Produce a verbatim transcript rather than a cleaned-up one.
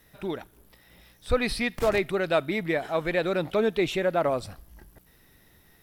Solicito a leitura da Bíblia ao vereador Antônio Teixeira da Rosa.